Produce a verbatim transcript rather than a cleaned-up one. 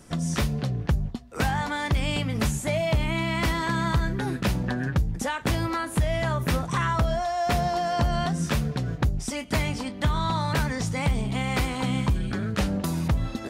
Write my name in the sand, talk to myself for hours, see things you don't understand.